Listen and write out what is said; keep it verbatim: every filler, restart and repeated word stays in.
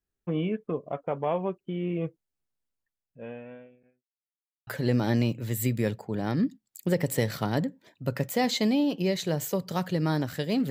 Com isso, acabava que... אה, למעני וזיבי על כולם, זה קצה אחד. בקצה השני יש לעשות רק למען אחרים